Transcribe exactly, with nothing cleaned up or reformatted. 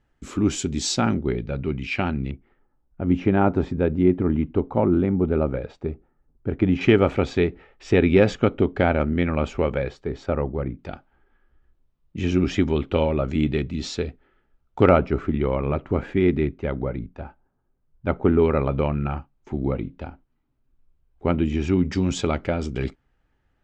il flusso di sangue da dodici anni, avvicinatosi da dietro gli toccò il lembo della veste, perché diceva fra sé: se riesco a toccare almeno la sua veste sarò guarita. Gesù si voltò, la vide e disse: coraggio figliuola, la tua fede ti ha guarita. Da quell'ora la donna fu guarita. Quando Gesù giunse alla casa del